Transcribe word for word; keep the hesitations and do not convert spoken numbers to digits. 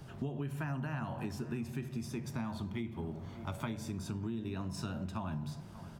What we've found out is that these fifty-six thousand people are facing some really uncertain times.